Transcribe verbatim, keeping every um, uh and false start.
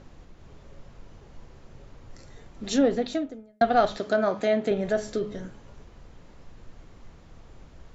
джой зачем ты мне наврал что канал тнт недоступен